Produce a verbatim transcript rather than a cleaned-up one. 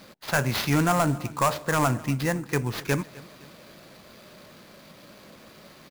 s'addiciona l'anticòs per a l'antigen que busquem